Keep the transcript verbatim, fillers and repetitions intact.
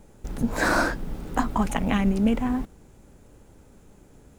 ออกจากงานนี้ไม่ได้